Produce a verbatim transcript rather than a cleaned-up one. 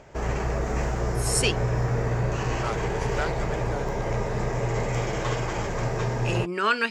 Sí. Ah, pero está en América del Norte. Eh, no, no